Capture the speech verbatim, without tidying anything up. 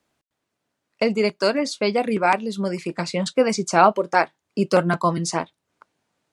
El director els feia arribar les modificacions que desitjava aportar, i torna a començar.